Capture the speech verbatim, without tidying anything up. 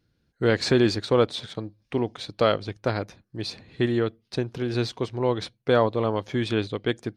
Üheks selliseks oletuseks on tulukesed taevas ehk tähed, mis heliotsentrilises kosmoloogias peavad olema füüsilised objektid